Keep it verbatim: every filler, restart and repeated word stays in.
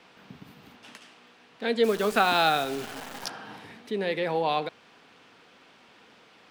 弟兄姊妹早晨，天氣幾好啊！